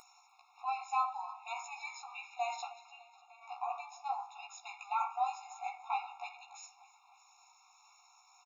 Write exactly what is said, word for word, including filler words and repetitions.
For example, messages will be flashed on screen to make the audience know to expect loud voices and pyrotechnics.